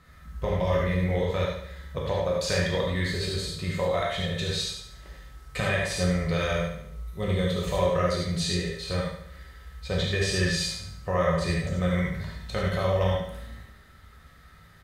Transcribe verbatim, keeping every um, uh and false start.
bombard me anymore with a, a pop-up saying, do you want to use this as a default action? It just connects, and uh, when you go into the file browser you can see it. So essentially this is priority at the moment. Turn the camera on.